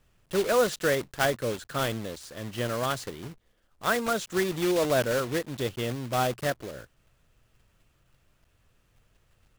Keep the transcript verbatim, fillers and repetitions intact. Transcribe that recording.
To illustrate Tycho's kindness and generosity, I must read you a letter written to him by Kepler.